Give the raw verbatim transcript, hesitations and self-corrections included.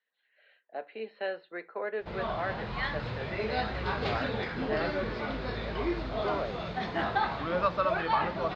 A piece has recorded with artists such as Vanity Fair, Floyd.